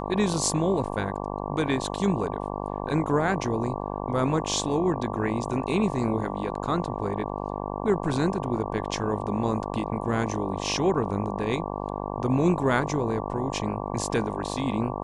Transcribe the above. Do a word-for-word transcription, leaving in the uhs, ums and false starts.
It is a small effect, but it is cumulative, and gradually, by much slower degrees than anything we have yet contemplated, we are presented with a picture of the month getting gradually shorter than the day, the moon gradually approaching instead of receding,